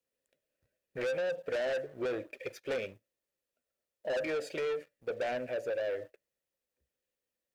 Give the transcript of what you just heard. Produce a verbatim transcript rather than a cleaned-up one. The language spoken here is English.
Drummer Brad Wilk explained, Audioslave, the band has arrived.